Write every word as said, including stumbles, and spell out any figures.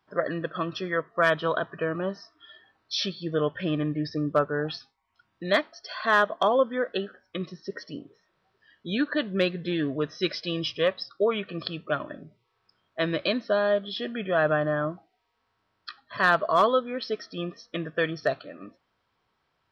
threaten to puncture your fragile epidermis. Cheeky little pain-inducing buggers. Next, have all of your eighths into sixteenths. You could make do with sixteen strips, or you can keep going. And the inside should be dry by now. Have all of your sixteenths into thirty-seconds.